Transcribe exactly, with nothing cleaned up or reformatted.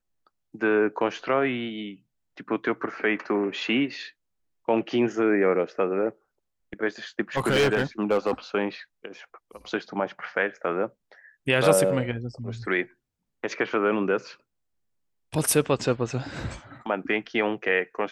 de constrói tipo o teu perfeito X com quinze euros, estás a ver? Tipo, estes tipos de Ok, escolher ok. as melhores opções, as opções que tu mais preferes, estás a ver? Yeah, já sei como é que Para é, já sei como é que é. construir. Queres, queres fazer um desses? Pode ser, pode ser, pode ser. Mano, tem aqui um que é